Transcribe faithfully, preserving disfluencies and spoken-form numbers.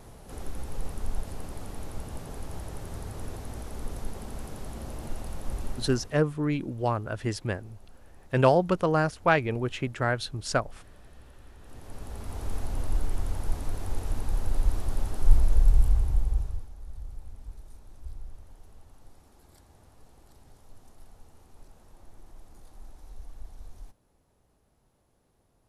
As every one of his men, and all but the last wagon, which he drives himself.